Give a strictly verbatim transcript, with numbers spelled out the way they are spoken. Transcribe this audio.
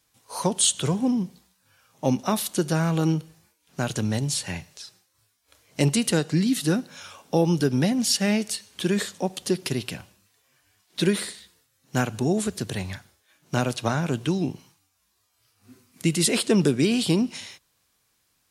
Gods troon om af te dalen naar de mensheid. En dit uit liefde om de mensheid terug op te krikken. Terug naar boven te brengen, naar het ware doel. Dit is echt een beweging